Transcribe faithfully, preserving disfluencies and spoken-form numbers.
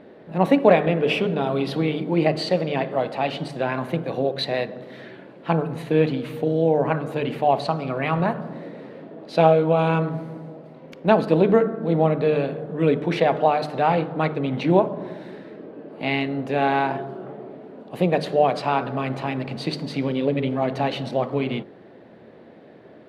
And I think what our members should know is we, we had seventy-eight rotations today, and I think the Hawks had one hundred thirty-four or one hundred thirty-five, something around that. So um, that was deliberate. We wanted to really push our players today, make them endure, and uh, I think that's why it's hard to maintain the consistency when you're limiting rotations like we did.